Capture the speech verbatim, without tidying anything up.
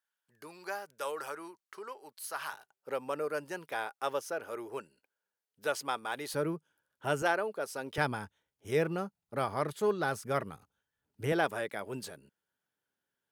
डुङ्गा दौडहरू ठुलो उत्साह र मनोरञ्जनका अवसरहरू हुन् जसमा मानिसहरू हजारौँका सङ्ख्यामा हेर्न र हर्षोल्लास गर्न भेला भएका हुन्छन्।